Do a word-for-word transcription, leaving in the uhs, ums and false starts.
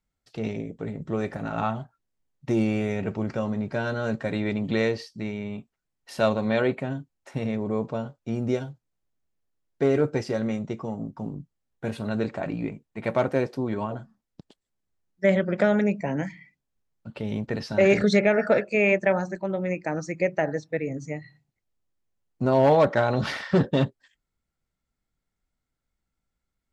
que, por ejemplo, de Canadá, de República Dominicana, del Caribe en inglés, de South America, de Europa, India, pero especialmente con, con personas del Caribe. ¿De qué parte eres tú, Johanna? De República Dominicana. Ok, Eh, interesante. escuché que, hablas co- que trabajaste con dominicanos, ¿y qué tal la experiencia? No, bacano.